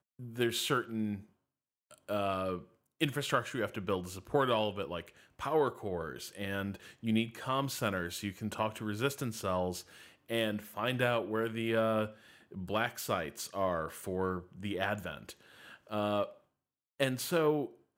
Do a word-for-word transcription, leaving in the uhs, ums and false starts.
there's certain uh, infrastructure you have to build to support all of it, like power cores, and you need comm centers so you can talk to resistance cells and find out where the uh, black sites are for the Advent. Uh, and so